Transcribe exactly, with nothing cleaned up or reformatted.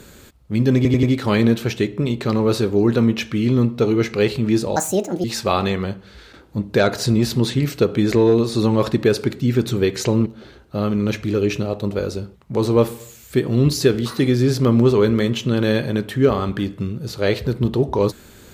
Windenergie kann ich nicht verstecken, ich kann aber sehr wohl damit spielen und darüber sprechen, wie es aussieht und wie ich es wahrnehme. Und der Aktionismus hilft ein bisschen, sozusagen auch die Perspektive zu wechseln äh, in einer spielerischen Art und Weise. Was aber für uns sehr wichtig ist, ist, man muss allen Menschen eine, eine Tür anbieten. Es reicht nicht nur Druck aus.